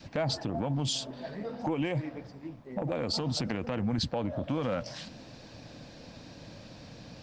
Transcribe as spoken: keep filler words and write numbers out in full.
Castro, vamos colher a avaliação do secretário municipal de Cultura.